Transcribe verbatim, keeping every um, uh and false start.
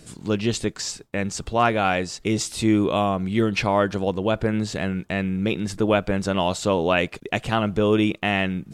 logistics and supply guys is to um, you're in charge of all the weapons and, and maintenance of the weapons, and also like accountability and